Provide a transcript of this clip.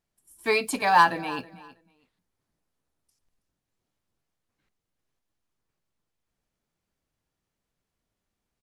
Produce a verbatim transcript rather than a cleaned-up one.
Food to go out and eat.